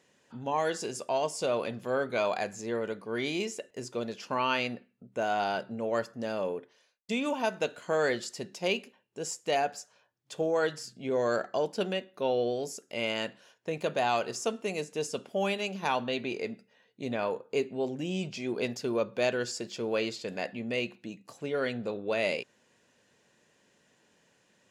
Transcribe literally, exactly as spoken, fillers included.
Mars is also in Virgo at zero degrees, is going to trine the North Node. Do you have the courage to take the steps towards your ultimate goals and think about if something is disappointing, how maybe it, you know, it will lead you into a better situation, that you may be clearing the way?